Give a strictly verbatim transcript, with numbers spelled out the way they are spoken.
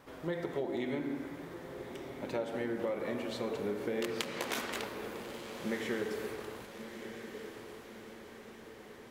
Make the pole even. Attach maybe about an inch or so to the face. Make sure it's